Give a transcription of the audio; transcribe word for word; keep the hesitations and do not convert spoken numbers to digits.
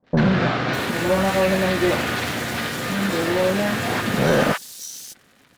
Dalawa na kayo na lang dyan. Dalawa na.